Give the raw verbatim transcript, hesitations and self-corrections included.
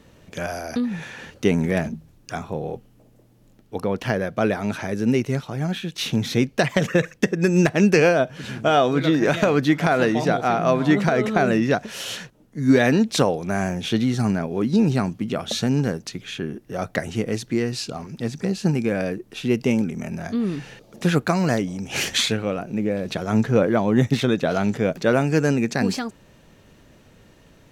呃、嗯、电影院，然后我跟我太太把两个孩子那天好像是请谁带了，难得啊，我去我去看了一下啊，我去看看了一下。远走呢，实际上呢，我印象比较深的这个是要感谢 S B S 啊 ，S B S 那个世界电影里面呢，嗯，这是刚来移民的时候了，那个贾樟柯让我认识了贾樟柯，贾樟柯的那个战